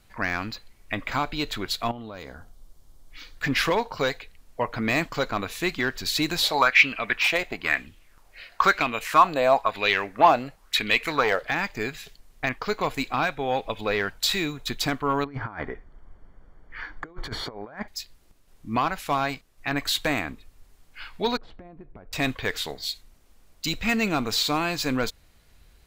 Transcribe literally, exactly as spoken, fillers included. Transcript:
background and copy it to its own layer. Control-click or Command-click on the figure to see the selection of its shape again. Click on the thumbnail of layer one to make the layer active, and click off the eyeball of layer two to temporarily hide it. Go to Select, Modify, and Expand. We'll expand it by ten pixels. Depending on the size and resolution